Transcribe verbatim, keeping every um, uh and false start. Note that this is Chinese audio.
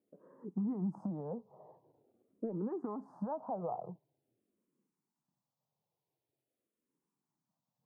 运气，我们那时候实在太软了。